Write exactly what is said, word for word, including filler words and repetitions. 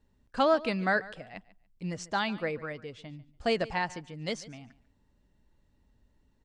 Kullak and Mertke, in the Steingraber edition, play the passage in this manner.